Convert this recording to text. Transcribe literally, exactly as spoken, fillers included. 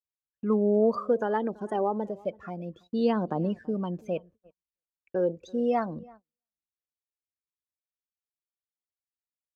รู้ คือตอนแรกหนูเข้าใจว่ามันจะเสร็จภายในเที่ยง แต่นี่คือมันเสร็จเกินเที่ยง